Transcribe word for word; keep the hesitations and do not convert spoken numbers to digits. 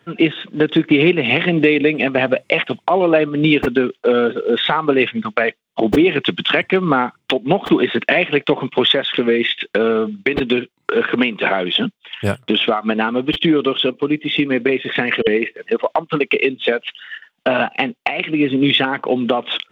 is natuurlijk die hele herindeling. En we hebben echt op allerlei manieren de uh, samenleving erbij proberen te betrekken. Maar tot nog toe is het eigenlijk toch een proces geweest uh, binnen de uh, gemeentehuizen. Ja. Dus waar met name bestuurders en politici mee bezig zijn geweest. En heel veel ambtelijke inzet. Uh, en eigenlijk is het nu zaak om dat